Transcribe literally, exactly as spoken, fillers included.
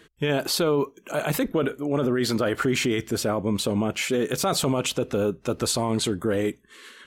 Yeah, so I think what one of the reasons I appreciate this album so much, it's not so much that the that the songs are great,